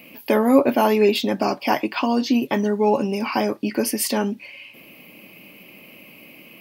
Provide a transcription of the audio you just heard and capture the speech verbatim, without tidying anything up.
thorough evaluation of bobcat ecology and their role in the Ohio ecosystem,